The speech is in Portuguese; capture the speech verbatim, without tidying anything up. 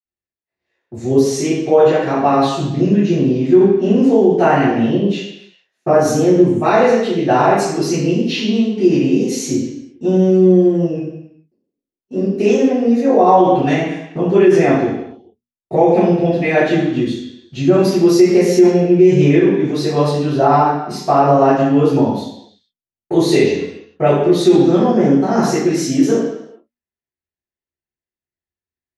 Você pode acabar subindo de nível involuntariamente, fazendo várias atividades que você nem tinha interesse em em ter um nível alto, né. Então, por exemplo, qual que é um ponto negativo disso? Digamos que você quer ser um guerreiro e você gosta de usar espada lá de duas mãos. Ou seja, para o seu dano aumentar, você precisa